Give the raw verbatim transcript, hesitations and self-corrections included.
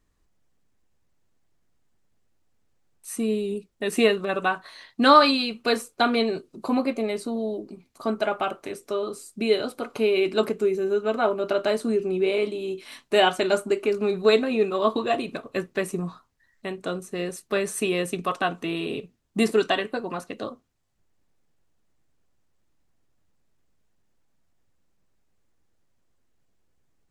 Sí, eh, sí, es verdad. No, y pues también como que tiene su contraparte estos videos, porque lo que tú dices es verdad, uno trata de subir nivel y de dárselas de que es muy bueno y uno va a jugar y no, es pésimo. Entonces, pues sí, es importante disfrutar el juego más que todo.